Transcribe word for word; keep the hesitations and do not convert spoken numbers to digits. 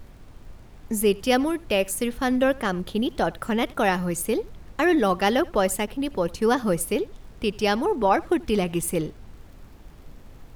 যেতিয়া মোৰ টেক্স ৰিফাণ্ডৰ কামখিনি তৎক্ষণাত কৰা হৈছিল আৰু লগালগ পইচাখিনি পঠিওৱা হৈছিল তেতিয়া মোৰ বৰ ফূৰ্তি লাগিছিল।